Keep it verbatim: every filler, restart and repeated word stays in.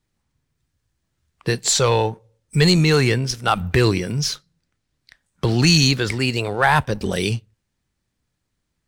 that so many millions, if not billions, believe is leading rapidly